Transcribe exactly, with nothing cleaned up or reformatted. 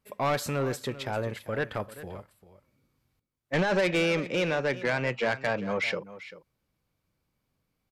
Arsenal is to challenge for the top four. Another game, another Granit Xhaka no-show.